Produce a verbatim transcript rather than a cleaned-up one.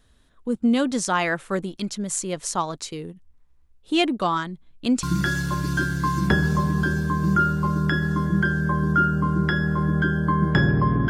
with no desire for the intimacy of solitude. He had gone into